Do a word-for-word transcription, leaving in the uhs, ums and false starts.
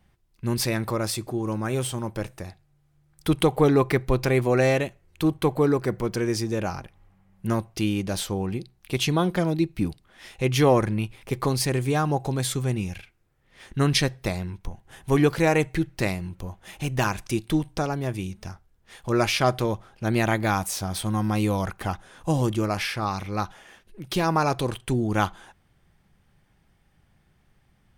Non sei ancora sicuro, ma io sono per te. Tutto quello che potrei volere, tutto quello che potrei desiderare. Notti da soli che ci mancano di più e giorni che conserviamo come souvenir. Non c'è tempo, voglio creare più tempo e darti tutta la mia vita. Ho lasciato la mia ragazza, sono a Maiorca, odio lasciarla, chiama la tortura.